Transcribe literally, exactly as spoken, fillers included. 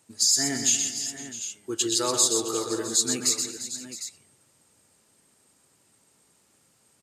the sand shin, which is also covered in snakeskin.